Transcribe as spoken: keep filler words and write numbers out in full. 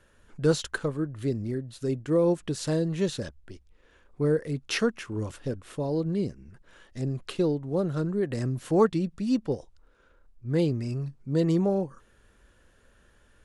dust-covered vineyards, they drove to San Giuseppe, where a church roof had fallen in and killed one hundred forty people, maiming many more.